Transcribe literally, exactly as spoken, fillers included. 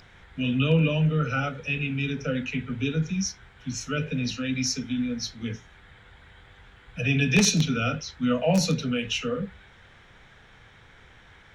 will no longer have any military capabilities to threaten Israeli civilians with. And in addition to that, we are also to make sure